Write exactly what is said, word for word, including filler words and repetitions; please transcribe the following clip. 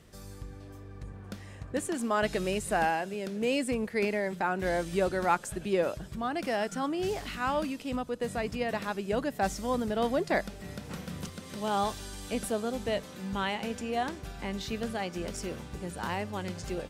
This is Monica Mesa, the amazing creator and founder of Yoga Rocks the Butte. Monica, tell me how you came up with this idea to have a yoga festival in the middle of winter. Well, it's a little bit my idea and Shiva's idea too, because I wanted to do it